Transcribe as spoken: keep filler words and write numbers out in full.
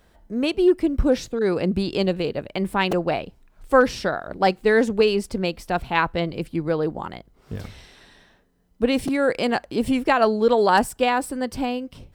maybe you can push through and be innovative and find a way. For sure. Like, there's ways to make stuff happen if you really want it. Yeah. But if you're in a, if you've got a little less gas in the tank,